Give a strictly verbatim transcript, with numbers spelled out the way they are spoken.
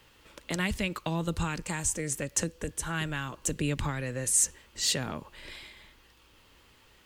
And I thank all the podcasters that took the time out to be a part of this show.